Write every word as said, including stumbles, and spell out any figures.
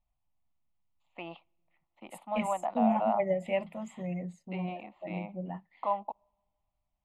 Sí, sí, es muy Es buena, la una verdad. joya, ¿cierto? Sí, es una Sí, sí, película. concuerdo.